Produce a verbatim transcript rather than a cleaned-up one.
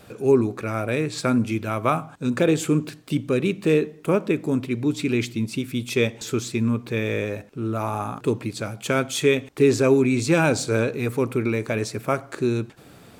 o lucrare, Sanjidava, în care sunt tipărite toate contribuțiile științifice susținute la Toplița, ceea ce tezaurizează eforturile care se fac